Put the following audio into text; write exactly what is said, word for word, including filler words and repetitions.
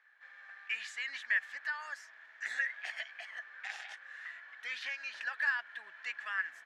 Ich sehe nicht mehr fit aus? Dich häng ich locker ab, du Dickwanst.